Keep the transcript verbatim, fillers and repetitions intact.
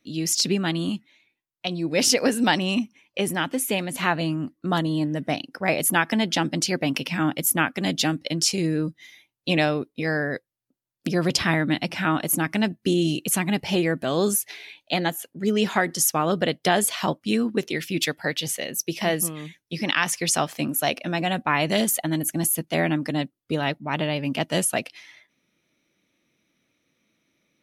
used to be money and you wish it was money is not the same as having money in the bank, right? It's not going to jump into your bank account. It's not going to jump into, you know, your your retirement account. It's not going to be, it's not going to pay your bills. And that's really hard to swallow, but it does help you with your future purchases because mm-hmm. you can ask yourself things like, am I going to buy this? And then it's going to sit there and I'm going to be like, why did I even get this? Like,